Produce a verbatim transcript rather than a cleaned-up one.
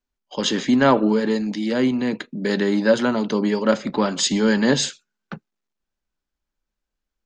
Josefina Guerendiainek bere idazlan autobiografikoan zioenez.